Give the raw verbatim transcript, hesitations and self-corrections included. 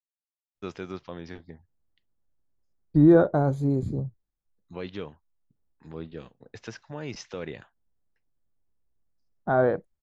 Dos, tres, dos para mí, ¿sí o qué? Y ah, ah, sí, sí. Voy yo, voy yo. Esto es como de historia. A ver.